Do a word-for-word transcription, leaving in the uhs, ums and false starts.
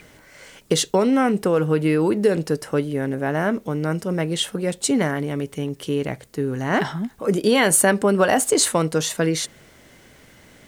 És onnantól, hogy ő úgy döntött, hogy jön velem, onnantól meg is fogja csinálni, amit én kérek tőle. Aha. Hogy ilyen szempontból ezt is fontos fel is.